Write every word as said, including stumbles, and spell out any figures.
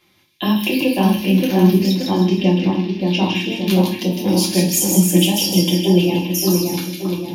After developing problems all together, Joshua wrote the full scripts and suggested to Leah.